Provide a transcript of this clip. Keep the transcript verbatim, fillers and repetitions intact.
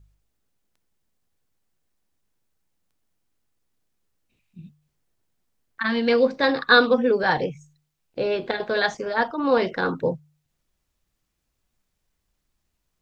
A mí me gustan ambos lugares, eh, tanto la ciudad como el campo.